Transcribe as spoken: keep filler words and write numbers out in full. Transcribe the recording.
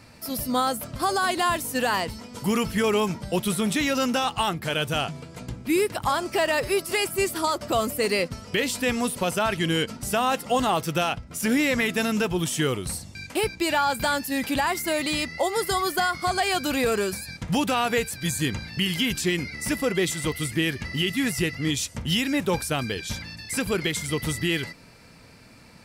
Susmaz halaylar sürer. Grup Yorum otuzuncu yılında Ankara'da. Büyük Ankara ücretsiz halk konseri. beş Temmuz Pazar günü saat on altıda Sıhhiye Meydanı'nda buluşuyoruz. Hep bir ağızdan türküler söyleyip omuz omuza halaya duruyoruz. Bu davet bizim. Bilgi için sıfır beş otuz bir yedi yüz yetmiş yirmi doksan beş sıfır beş otuz bir